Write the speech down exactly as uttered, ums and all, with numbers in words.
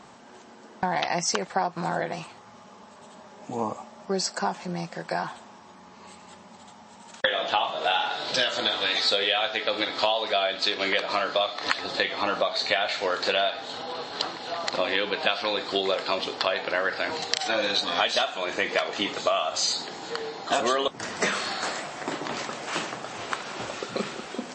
Alright, I see a problem already. What? Where's the coffee maker go? Right on top of that. Definitely. So yeah, I think I'm going to call the guy and see if we can get a hundred bucks. He'll take a hundred bucks cash for it today. Don't you? But definitely cool that it comes with pipe and everything. That is nice. I definitely think that would heat the bus. We're